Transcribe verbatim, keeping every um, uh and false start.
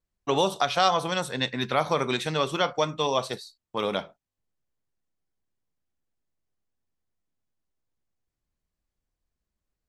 Vos allá más o menos en, el en el trabajo de recolección de basura, ¿cuánto haces por hora?